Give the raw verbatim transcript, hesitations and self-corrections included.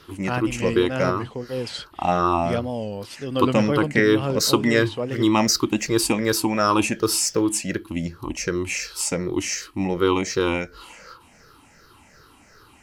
vnitru člověka. A potom taky osobně vnímám skutečně silně sounáležitost s tou církví, o čemž jsem už mluvil, že